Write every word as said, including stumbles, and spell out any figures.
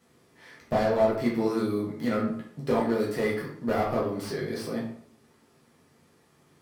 by a lot of people who, you know, don't really take rap albums seriously.